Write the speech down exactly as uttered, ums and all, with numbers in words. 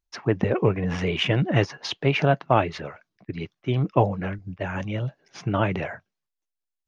with the organization as special advisor to the team owner Daniel Snyder.